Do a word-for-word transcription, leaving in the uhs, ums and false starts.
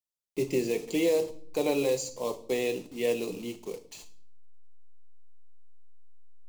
It is a clear, colorless or pale yellow liquid.